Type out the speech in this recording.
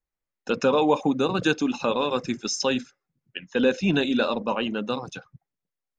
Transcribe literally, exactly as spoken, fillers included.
تتراوح درجة الحرارة في الصيف من ثلاثين إلى أربعين درجة.